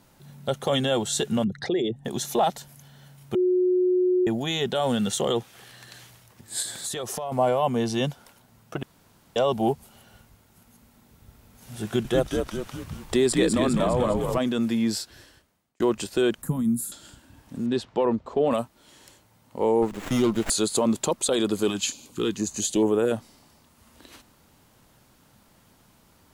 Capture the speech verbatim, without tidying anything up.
That coin there was sitting on the clay. It was flat, but way down in the soil. See how far my arm is in? Pretty elbow. There's a good depth. Day's getting on now, and I'm finding these George the Third coins in this bottom corner of the field. It's, it's on the top side of the village. The village is just over there.